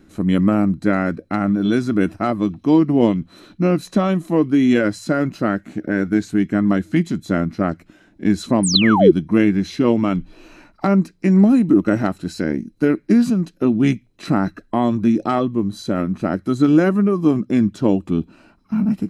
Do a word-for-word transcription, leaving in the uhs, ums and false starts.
from your mum, Dad and Elizabeth. Have a good one. Now it's time for the uh, soundtrack uh, this week, and my featured soundtrack is from the movie The Greatest Showman. And in my book, I have to say, there isn't a weak track on the album soundtrack. There's eleven of them in total, and I think